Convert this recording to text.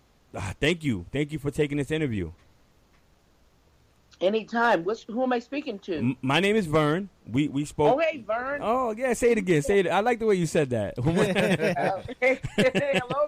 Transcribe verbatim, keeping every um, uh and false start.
Uh, thank you. Thank you for taking this interview. Anytime. What's, who am I speaking to? M- my name is Vern. We we spoke. Oh, hey, Vern. Oh, yeah. Say it again. Say it. I like the way you said that. Hello,